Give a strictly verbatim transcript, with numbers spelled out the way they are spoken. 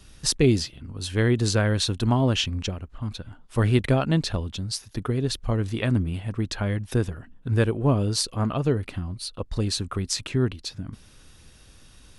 Vespasian was very desirous of demolishing Jotapata, for he had gotten intelligence that the greatest part of the enemy had retired thither, and that it was, on other accounts, a place of great security to them.